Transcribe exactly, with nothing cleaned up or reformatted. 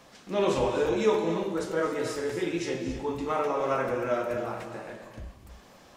Non lo so, io comunque spero di essere felice e di continuare a lavorare per, per l'arte.